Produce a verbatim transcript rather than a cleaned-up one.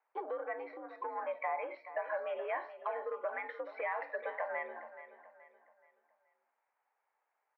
d'organismes comunitaris, de famílies o d'agrupaments socials de tota mena.